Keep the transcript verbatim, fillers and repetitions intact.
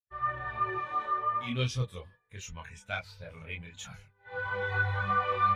Y no es otro que su majestad el rey Melchor.